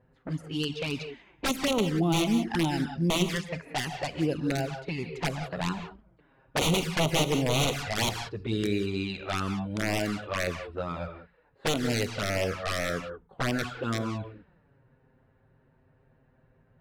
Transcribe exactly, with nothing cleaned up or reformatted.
from C H H. Is there one um, major success that you would love to tell us about? I think South Illinois has to be um, one of the, certainly it's our, our cornerstone